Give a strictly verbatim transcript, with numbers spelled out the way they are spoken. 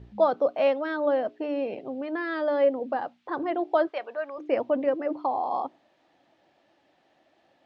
โกรธตัวเองมากเลยอะพี่ หนูไม่น่าเลย หนูแบบทำให้ทุกคนเสียไปด้วย หนูเสียคนเดียวไม่พอ